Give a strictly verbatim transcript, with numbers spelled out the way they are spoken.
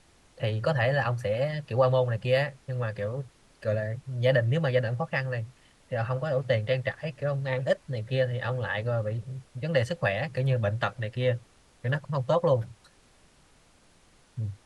thì có thể là ông sẽ kiểu qua môn này kia á, nhưng mà kiểu gọi là gia đình, nếu mà gia đình khó khăn này thì ông không có đủ tiền trang trải, kiểu ông ăn ít này kia thì ông lại rồi bị vấn đề sức khỏe kiểu như bệnh tật này kia, thì nó cũng không tốt luôn. Ừ.